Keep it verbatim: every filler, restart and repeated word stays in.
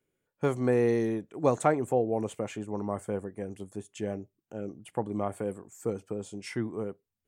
have made... Well, Titanfall one especially is one of my favourite games of this gen. Um, it's probably my favourite first-person shooter